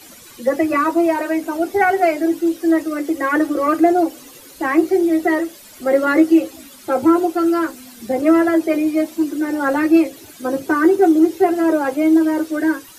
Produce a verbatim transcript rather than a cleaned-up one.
గత యాభై అరవై సంవత్సరాలుగా ఎదురు చూస్తున్నటువంటి నాలుగు రోడ్లను శాంక్షన్ చేశారు. మరి వారికి సభాముఖంగా ధన్యవాదాలు తెలియజేసుకుంటున్నాను. అలాగే మన స్థానిక మినిస్టర్ గారు అజయన్న గారు కూడా